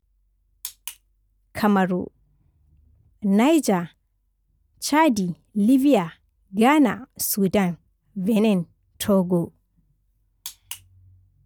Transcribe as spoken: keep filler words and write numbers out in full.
Kamaru, Niger, Chadi, Libya, Ghana, Sudan, Benin, Togo.